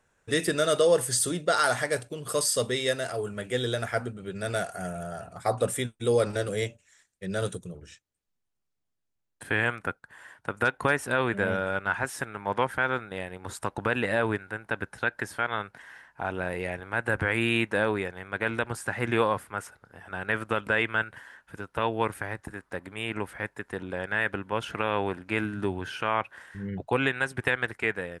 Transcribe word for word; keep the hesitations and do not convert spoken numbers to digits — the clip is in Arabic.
بديت ان انا ادور في السويد بقى على حاجه تكون خاصه بي انا، او المجال اللي انا حابب ان انا آه، احضر فيه، اللي هو النانو ايه، النانو تكنولوجي. فهمتك. طب ده كويس قوي مم. ده. انا حاسس ان الموضوع فعلا يعني مستقبلي قوي، ان انت بتركز فعلا على يعني مدى بعيد قوي. يعني المجال ده مستحيل يقف مثلا، احنا هنفضل دايما في تطور في حتة التجميل وفي حتة العناية بالبشرة والجلد والشعر، مم. وكل الناس بتعمل كده يعني.